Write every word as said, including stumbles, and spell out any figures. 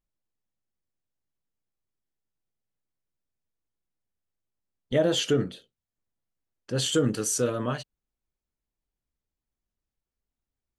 Ja, das stimmt. Das stimmt. Das äh, mache ich.